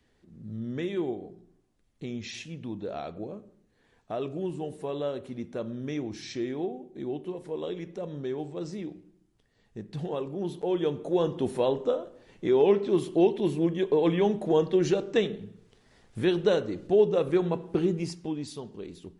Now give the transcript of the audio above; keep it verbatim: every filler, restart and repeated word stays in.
meio enchido de água. Alguns vão falar que ele está meio cheio e outros vão falar que ele está meio vazio. Então, alguns olham quanto falta e outros, outros olham quanto já tem. Verdade, pode haver uma predisposição para isso.